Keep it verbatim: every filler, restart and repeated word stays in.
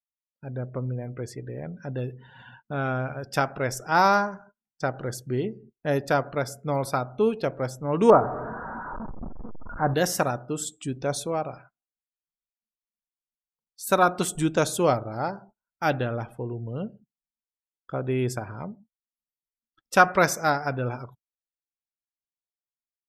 Ada pemilihan presiden, ada uh, capres A, capres B, eh, capres nol satu, capres nol dua. Ada seratus juta suara. seratus juta suara adalah volume kalau di saham. Capres A adalah